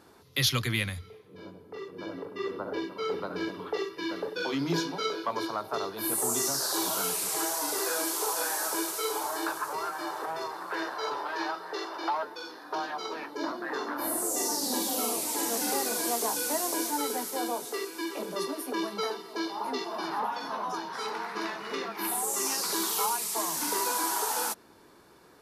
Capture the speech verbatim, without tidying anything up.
es lo que viene. Hoy mismo vamos a lanzar a audiencia pública el plan de choque. Que haya cero emisiones de C O dos en dos mil cincuenta en